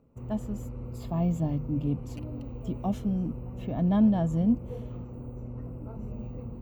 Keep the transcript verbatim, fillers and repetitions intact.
dass es zwei Seiten gibt, die offen füreinander sind